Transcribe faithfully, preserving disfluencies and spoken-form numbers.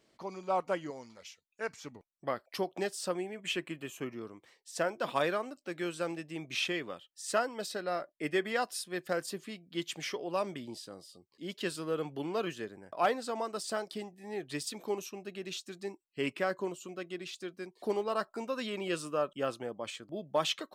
konularda yoğunlaşın. Hepsi bu. Bak çok net samimi bir şekilde söylüyorum. Sende hayranlıkla gözlemlediğim bir şey var. Sen mesela edebiyat ve felsefi geçmişi olan bir insansın. İlk yazıların bunlar üzerine. Aynı zamanda sen kendini resim konusunda geliştirdin, heykel konusunda geliştirdin. Konular hakkında da yeni yazılar yazmaya başladın. Bu başka